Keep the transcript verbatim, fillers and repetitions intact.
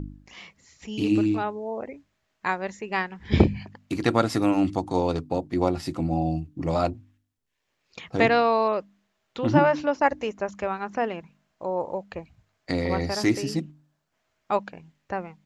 Sí, por ¿Y, favor. A ver si gano. ¿y qué te parece con un poco de pop, igual así como global? ¿Está bien? Pero, ¿tú Ujú. sabes los artistas que van a salir? ¿O, o qué? ¿O va a Eh, ser sí, sí, así? sí. Ok, está bien.